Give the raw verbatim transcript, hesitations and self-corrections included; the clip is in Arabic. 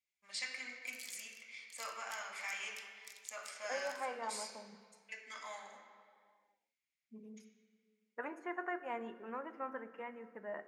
مشاكل ممكن تزيد، سواء بقى في عيالي، سواء في أي في حاجة نُص عامةً. بيتنا آه. إمم. طَب أنتِ شايفة طيب يعني من وجهة نظرِك يعني وكده